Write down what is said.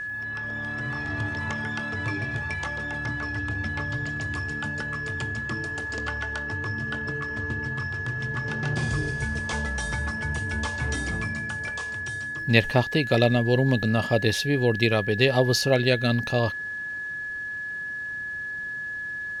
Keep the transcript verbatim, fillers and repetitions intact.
Ներքախտի գալանավորումը կնախադեсվի, որ դիրապետի ավստրալիական քաղաք